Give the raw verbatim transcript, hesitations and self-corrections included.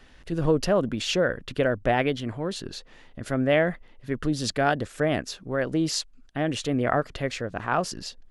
To the hotel, to be sure, to get our baggage and horses, and from there, if it pleases God, to France, where at least I understand the architecture of the houses.